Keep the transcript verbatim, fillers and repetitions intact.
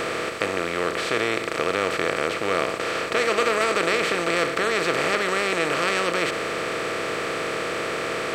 in New York City, Philadelphia as well. Take a look around the nation. We have periods of heavy rain and high elevation.